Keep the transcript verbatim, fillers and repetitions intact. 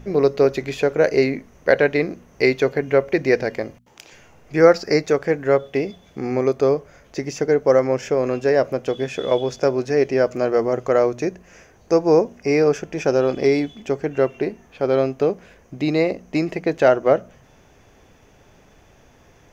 মূলত চিকিৎসকরা এই প্যাটাডিন এই চোখের ড্রপটি দিয়ে থাকেন। ভিউয়ার্স, এই চোখের ড্রপটি মূলত চিকিৎসকের পরামর্শ অনুযায়ী আপনার চোখের অবস্থা বুঝে এটি আপনার ব্যবহার করা উচিত। তবুও এই ওষুধটি সাধারণ এই চোখের ড্রপটি সাধারণত দিনে তিন থেকে চারবার